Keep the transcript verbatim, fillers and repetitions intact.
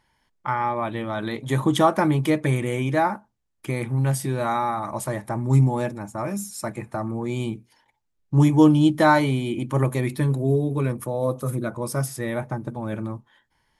Ah, vale, vale. Yo he escuchado también que Pereira, que es una ciudad, o sea, ya está muy moderna, ¿sabes? O sea, que está muy, muy bonita y, y por lo que he visto en Google, en fotos y la cosa, sí se ve bastante moderno.